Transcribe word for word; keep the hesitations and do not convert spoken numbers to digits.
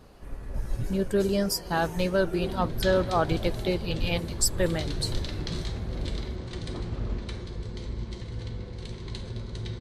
Neutralinos have never been observed or detected in an experiment.